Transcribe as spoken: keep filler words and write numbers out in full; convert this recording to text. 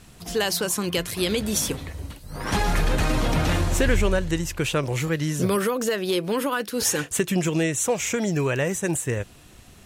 La soixante-quatrième édition. C'est le journal d'Élise Cochin. Bonjour Élise. Bonjour Xavier, bonjour à tous. C'est une journée sans cheminots à la S N C F.